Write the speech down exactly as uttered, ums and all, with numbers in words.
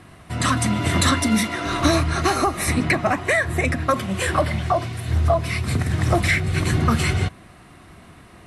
Talk to me. Talk to me. Oh, oh thank God. Thank God. Okay, okay, okay, okay, okay, okay.